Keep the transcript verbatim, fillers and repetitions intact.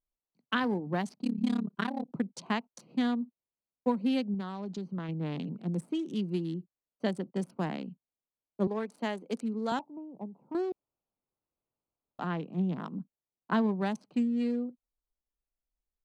I will rescue him. I will protect him, for he acknowledges my name. And the C E V says it this way. The Lord says, if you love me and truly I am, I will rescue you